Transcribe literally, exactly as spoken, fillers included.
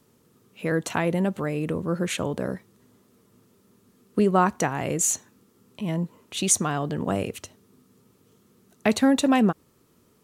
hair tied in a braid over her shoulder. We locked eyes, and she smiled and waved. I turned to my mom.